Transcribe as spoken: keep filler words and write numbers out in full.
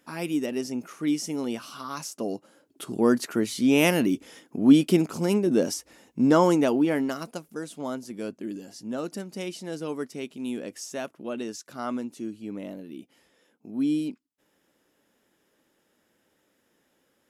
society that is increasingly hostile towards Christianity. We can cling to this, knowing that we are not the first ones to go through this. No temptation has overtaken you except what is common to humanity. We